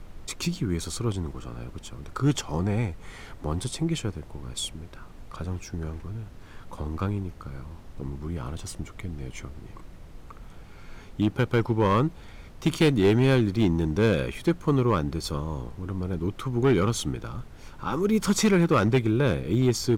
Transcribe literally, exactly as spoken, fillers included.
지키기 위해서 쓰러지는 거잖아요. 그렇죠? 근데 그 전에 먼저 챙기셔야 될 것 같습니다. 가장 중요한 거는 건강이니까요. 너무 무리 안 하셨으면 좋겠네요, 주영님. 이팔팔구 번 티켓 예매할 일이 있는데 휴대폰으로 안 돼서 오랜만에 노트북을 열었습니다. 아무리 터치를 해도 안 되길래 에이에스